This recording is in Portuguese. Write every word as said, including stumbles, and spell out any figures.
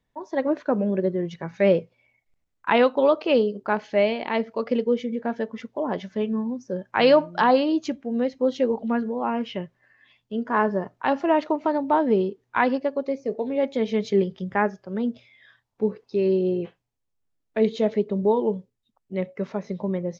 Nossa, será que vai ficar bom um brigadeiro de café? Aí eu coloquei o café, aí ficou aquele gostinho de café com chocolate. Eu falei, nossa. Aí eu, Hum. aí, tipo, meu esposo chegou com mais bolacha em casa. Aí eu falei, acho que eu vou fazer um pavê. Aí o que que aconteceu? Como já tinha chantilly aqui em casa também, porque a gente tinha feito um bolo, né? Porque eu faço encomenda assim